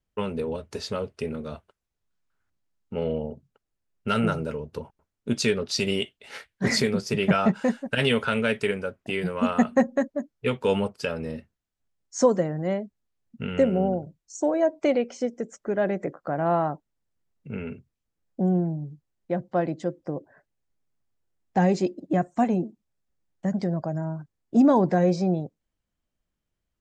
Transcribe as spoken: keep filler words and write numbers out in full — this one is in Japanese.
論で終わってしまうっていうのが、もう何なんだろうと。宇宙の塵、宇宙の塵が何を考えてるんだっていうのは、よく思っちゃうね。そうだよね。うん、でも、そうやって歴史って作られていくから、うん。うん。やっぱりちょっと、大事。やっぱり、なんていうのかな。今を大事に